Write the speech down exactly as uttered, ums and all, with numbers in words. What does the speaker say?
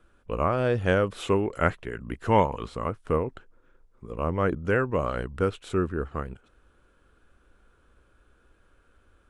But I have so acted because I felt that I might thereby best serve your highness.